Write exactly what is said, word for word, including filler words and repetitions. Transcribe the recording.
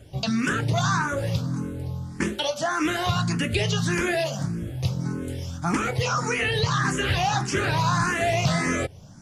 And my pride, every time I walk up to get you through, I hope you realize I have tried.